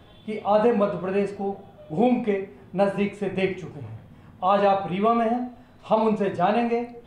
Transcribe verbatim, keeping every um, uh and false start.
कि आधे मध्य प्रदेश को घूम के नज़दीक से देख चुके हैं। आज आप रीवा में हैं, हम उनसे जानेंगे